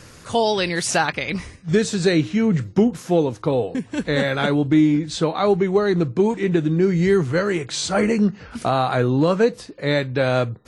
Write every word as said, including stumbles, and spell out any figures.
coal in your stocking. This is a huge boot full of coal, and I will be so I will be wearing the boot into the new year. Very exciting. Uh, I love it, and uh,